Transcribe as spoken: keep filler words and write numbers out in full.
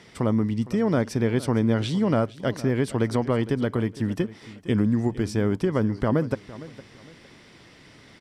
sur la mobilité, on a accéléré sur l'énergie, on a accéléré sur l'exemplarité de la collectivité. Et le nouveau P C A E T va nous permettre